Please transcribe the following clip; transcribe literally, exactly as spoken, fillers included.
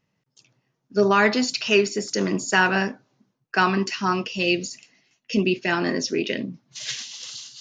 The largest cave system in Sabah, Gomantong Caves, can be found in this region.